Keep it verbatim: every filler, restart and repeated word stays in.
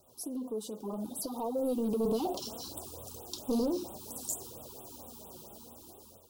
single crochet போடணும். So how we will do that? We'll